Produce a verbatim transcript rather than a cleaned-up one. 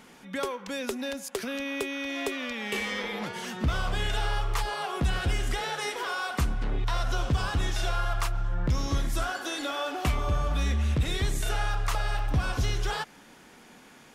your business clean. Mom it up, oh, daddy's getting hot at the body shop, doing something unholy. He sat back while she drank.